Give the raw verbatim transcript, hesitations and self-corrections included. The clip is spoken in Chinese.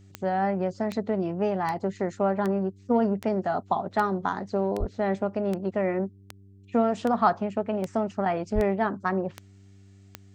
词也算是对你未来，就是说让你多一份的保障吧。就虽然说给你一个人说说的好听，说给你送出来，也就是让把你